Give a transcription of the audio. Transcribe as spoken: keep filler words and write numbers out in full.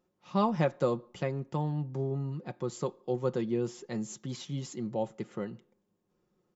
How have the plankton boom episode over the years and species involved different?